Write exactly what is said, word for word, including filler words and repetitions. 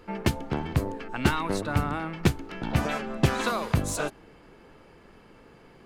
and now it's done. So, so